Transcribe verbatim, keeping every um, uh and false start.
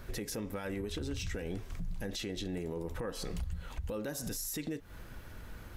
take some value, which is a string, and change the name of a person. Well, that's the signature